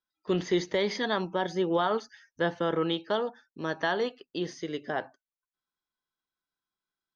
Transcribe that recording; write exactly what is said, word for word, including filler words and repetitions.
Consisteixen en parts iguals de ferro-níquel metàl·lic i silicat.